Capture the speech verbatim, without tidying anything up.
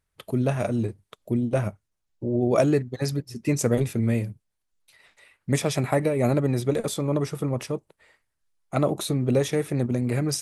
كلها قلت، كلها، وقلت بنسبة ستين سبعين في المية. مش عشان حاجة يعني، أنا بالنسبة لي أصلا وأنا بشوف الماتشات، أنا أقسم بالله شايف إن بلينجهام